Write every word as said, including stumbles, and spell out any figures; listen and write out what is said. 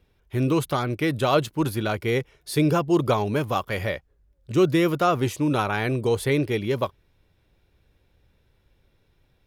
ہندوستان کے جاج پور ضلع کے سنگھاپور گاؤں میں واقع ہے جو دیوتا وشنو نارائن گوسین کے لیے وقف